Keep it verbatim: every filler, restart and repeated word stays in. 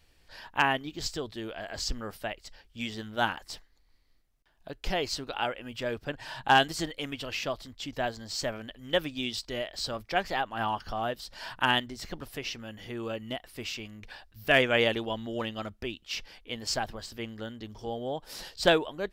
And you can still do a, a similar effect using that. Okay, so we've got our image open, and this is an image I shot in two thousand seven, never used it, so I've dragged it out of my archives, and it's a couple of fishermen who are net fishing very, very early one morning on a beach in the southwest of England, in Cornwall. So I'm going to